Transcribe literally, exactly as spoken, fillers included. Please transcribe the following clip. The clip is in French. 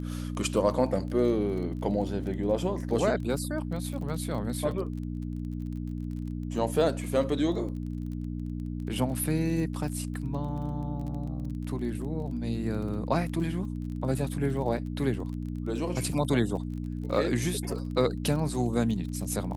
que je te raconte un peu euh, comment j'ai vécu la chose. Toi, Ouais, tu, bien sûr, bien sûr, bien sûr, bien un sûr. peu, tu en fais, un- tu fais un peu de yoga? J'en fais pratiquement tous les jours, mais euh, ouais, tous les jours. On va dire tous les jours, ouais, tous les jours. Tous les jours, tu fais. Pratiquement tous les jours. Ok. Euh, Et juste comment, euh, quinze ou vingt minutes, sincèrement.